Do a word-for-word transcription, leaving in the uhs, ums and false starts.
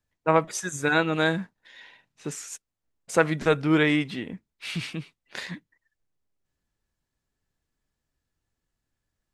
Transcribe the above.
Tava precisando, né? Essa, essa vida dura aí de.